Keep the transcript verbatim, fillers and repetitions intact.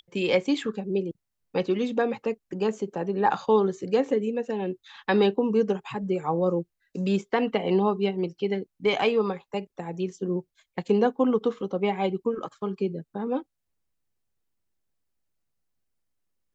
تيأسيش وكملي. ما تقوليش بقى محتاج جلسة تعديل، لا خالص. الجلسة دي مثلا اما يكون بيضرب حد يعوره، بيستمتع ان هو بيعمل كده، ده ايوه محتاج تعديل سلوك. لكن ده كله طفل طبيعي عادي، كل الاطفال كده، فاهمة؟